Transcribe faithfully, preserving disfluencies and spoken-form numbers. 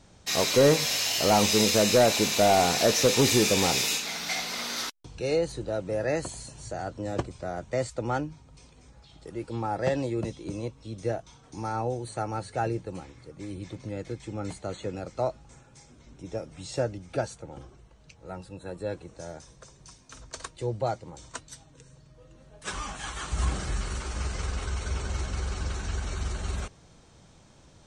Oke, langsung saja kita eksekusi teman. Oke, sudah beres, saatnya kita tes teman. Jadi kemarin unit ini tidak mau sama sekali teman. Jadi hidupnya itu cuma stasioner tok, tidak bisa digas teman. Langsung saja kita coba teman.